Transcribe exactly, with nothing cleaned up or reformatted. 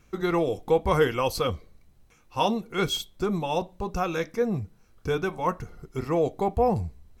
Råka på høylasset. Han øste mat på tallerken til det ble råka på.